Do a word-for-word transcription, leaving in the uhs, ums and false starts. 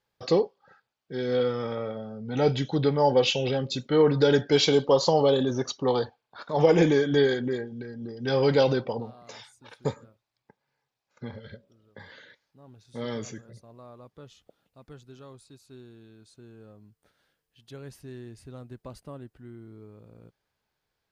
bateau. Et, euh, mais là, du coup, demain, on va changer un petit peu. Au lieu d'aller pêcher les poissons, on va aller les explorer. On va aller les, les, les, les, les- les regarder, pardon. Ah, c'est super. Je te jure. Non, mais c'est Ouais, super c'est cool. intéressant. La, la pêche, la pêche déjà aussi, c'est, c'est, euh, je dirais, c'est, c'est l'un des passe-temps les plus, euh,